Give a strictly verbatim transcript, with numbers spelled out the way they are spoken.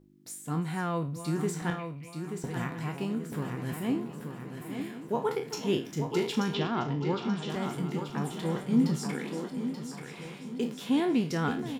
somehow do this kind of do this backpacking for a living? What would it take to ditch my job and work instead in the outdoor industry? It can be done.